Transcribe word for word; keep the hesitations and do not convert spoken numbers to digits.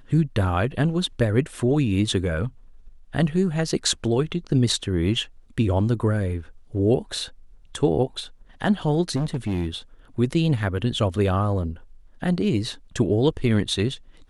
who died and was buried four years ago, and who has exploited the mysteries beyond the grave, walks, talks, and holds interviews with the inhabitants of the island, and is, to all appearances,